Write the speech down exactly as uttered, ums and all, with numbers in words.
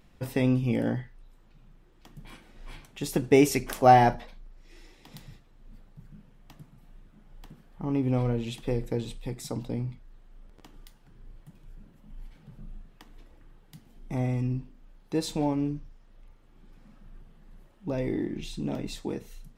thing here. Just a basic clap. I don't even know what I just picked. I just picked something. And this one layers nice with